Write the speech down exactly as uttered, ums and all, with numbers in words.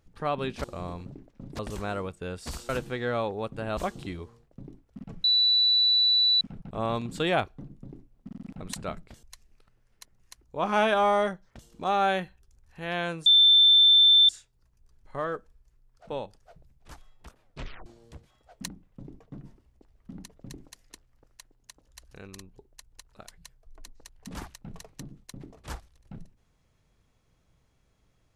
probably try um what's the matter with this? Try to figure out what the hell. Fuck you. Um so yeah. I'm stuck. Why are my hands purple? And black.